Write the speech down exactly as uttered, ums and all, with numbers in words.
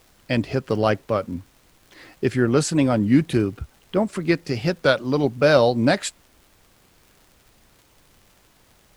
and hit the like button. If you're listening on YouTube, don't forget to hit that little bell next